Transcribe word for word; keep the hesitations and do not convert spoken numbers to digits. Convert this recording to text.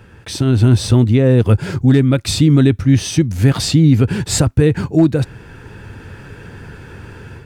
incendiaires où les maximes les plus subversives sapaient audacieuses